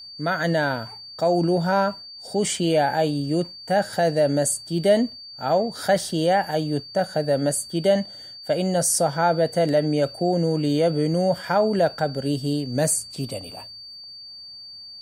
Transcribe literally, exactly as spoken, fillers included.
معنى قولها خشي أن يتخذ مسجدا أو خشي أن يتخذ مسجدا فإن الصحابة لم يكونوا ليبنوا حول قبره مسجدا.